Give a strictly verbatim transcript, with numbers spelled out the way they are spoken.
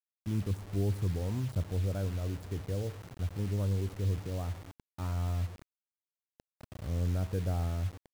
týmto spôsobom sa pozerajú na ľudské telo, na fungovanie ľudského tela a na teda